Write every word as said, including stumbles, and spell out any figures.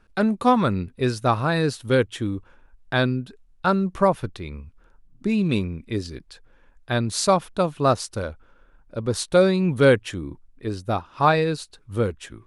Uncommon is the highest virtue, and unprofiting, beaming is it, and soft of lustre, a bestowing virtue is the highest virtue.